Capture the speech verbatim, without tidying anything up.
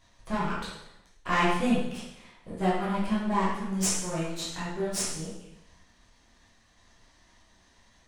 thought, I think that when I come back from this voyage I will speak.